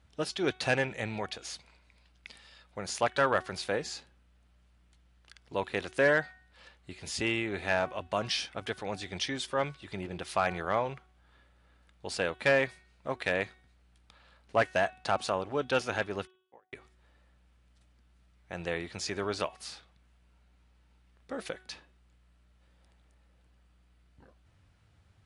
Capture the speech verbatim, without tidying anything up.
Let's do a tenon and mortise. We're going to select our reference face, locate it there. You can see we have a bunch of different ones you can choose from. You can even define your own. We'll say OK, OK. Like that, Top Solid Wood does the heavy lifting for you. And there you can see the results. Perfect.